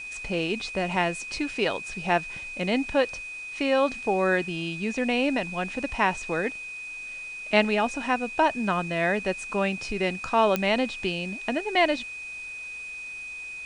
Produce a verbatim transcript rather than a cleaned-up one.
page that has two fields. We have an input field for the username and one for the password. And we also have a button on there that's going to then call a managed bean, and then the managed